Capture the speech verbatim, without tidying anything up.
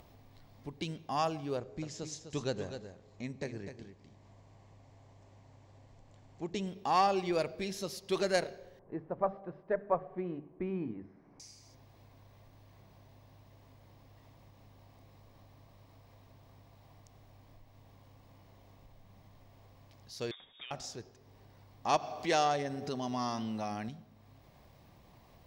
putting all your pieces together, integrity. Putting all your pieces together is the first step of peace. So it starts with Apyayantu mamangani